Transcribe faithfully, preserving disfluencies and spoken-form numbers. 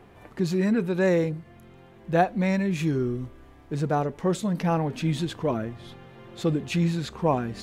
Because at the end of the day, That Man Is You is about a personal encounter with Jesus Christ, so that Jesus Christ